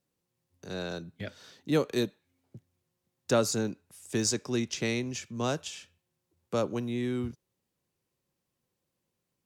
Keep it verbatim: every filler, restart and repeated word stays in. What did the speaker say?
And, yep. you know, it doesn't physically change much, but when you